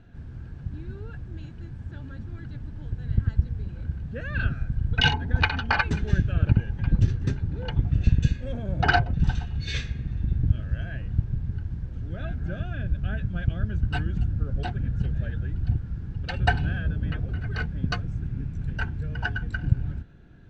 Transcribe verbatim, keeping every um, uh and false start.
You made this so much more difficult than it had to be. Yeah! I got two money's worth out of it. Oh. Alright. Well done! I, my arm is bruised for holding it so tightly. But other than that, I mean, it wasn't pretty painless.